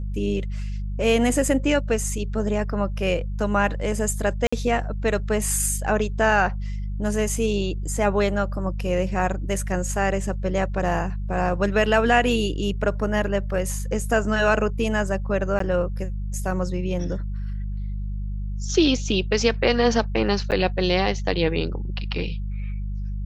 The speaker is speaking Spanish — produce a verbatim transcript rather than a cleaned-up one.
compartir. En ese sentido, pues sí podría como que tomar esa estrategia, pero pues ahorita no sé si sea bueno como que dejar descansar esa pelea para, para volverle a hablar y, y proponerle pues estas nuevas rutinas de acuerdo a lo que estamos viviendo. Sí, sí, pues si apenas, apenas fue la pelea, estaría bien como que, que